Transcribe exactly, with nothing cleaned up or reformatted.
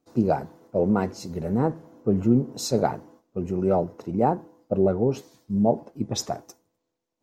espigat, pel maig granat, pel juny segat, pel juliol trillat, per l'agost mòlt i pastat.